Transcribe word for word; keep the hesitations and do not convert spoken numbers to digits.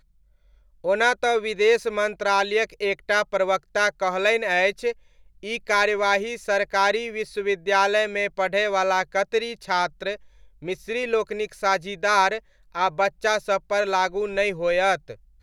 ओना तऽ विदेश मन्त्रालयक एक टा प्रवक्ता कहलनि अछि, ई कार्यवाही सरकारी विश्वविद्यालयमे पढ़यवला कतरी छात्र, मिस्री लोकनिक साझीदार आ बच्चा सबपर लागू नहि होयत।